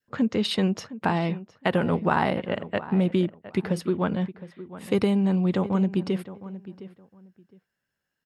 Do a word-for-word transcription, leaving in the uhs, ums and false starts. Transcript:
conditioned by, I don't know why, uh, maybe because we want to fit in and we don't want to be different.